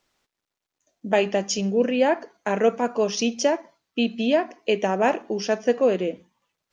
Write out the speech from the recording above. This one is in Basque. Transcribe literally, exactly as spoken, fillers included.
Baita txingurriak, arropako sitsak, pipiak eta abar usatzeko ere.